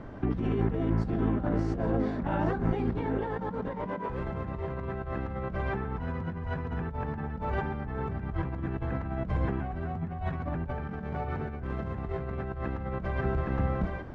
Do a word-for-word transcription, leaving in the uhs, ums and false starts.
We keep it to ourselves. I don't think you know